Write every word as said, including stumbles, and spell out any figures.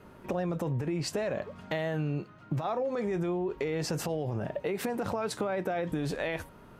alleen maar tot drie sterren. En waarom ik dit doe is het volgende. Ik vind de geluidskwaliteit dus echt